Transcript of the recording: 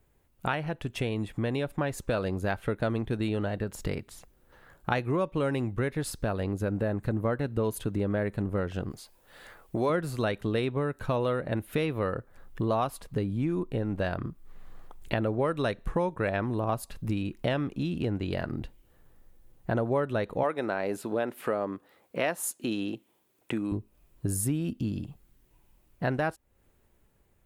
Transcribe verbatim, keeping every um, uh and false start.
I had to change many of my spellings after coming to the United States. I grew up learning British spellings and then converted those to the American versions. Words like labor, color, and favor lost the U in them, and a word like program lost the M E in the end. And a word like organize went from S E to Z E. And that's